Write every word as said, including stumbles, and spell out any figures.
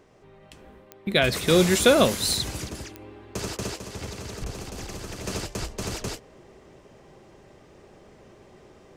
You guys killed yourselves.